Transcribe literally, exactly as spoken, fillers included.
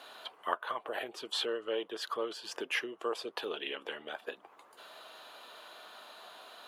Our comprehensive survey discloses the true versatility of their method.